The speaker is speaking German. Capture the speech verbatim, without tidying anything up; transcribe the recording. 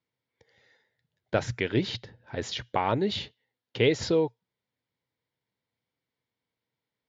Das Gericht heißt spanisch Queso